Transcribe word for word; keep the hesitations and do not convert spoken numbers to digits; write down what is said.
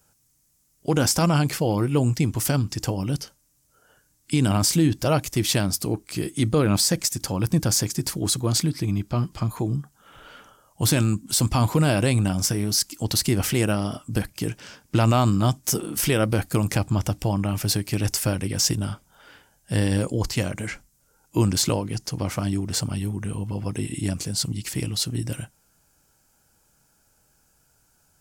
Och där stannade han kvar långt in på femtiotalet. Innan han slutar aktiv tjänst, och i början av sextiotalet, nittonhundrasextiotvå, så går han slutligen i pension. Och sen som pensionär ägnar han sig åt att skriva flera böcker. Bland annat flera böcker om Kap Matapan, där han försöker rättfärdiga sina eh, åtgärder under slaget och varför han gjorde som han gjorde och vad var det egentligen som gick fel och så vidare.